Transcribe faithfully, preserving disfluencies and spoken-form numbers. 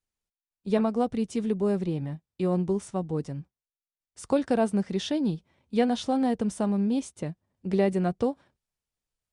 Я могла прийти в любое время, и он был свободен. Сколько разных решений я нашла на этом самом месте, глядя на то,